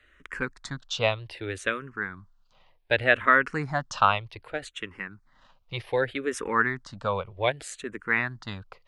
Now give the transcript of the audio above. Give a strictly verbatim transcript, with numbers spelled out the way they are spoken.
Cook took Jem to his own room, but had hardly had time to question him before he was ordered to go at once to the Grand Duke